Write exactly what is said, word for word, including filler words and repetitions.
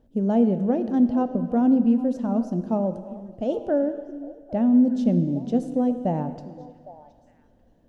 He lighted right on top of Brownie Beaver's house and called, "Paper!" down the chimney, just like that.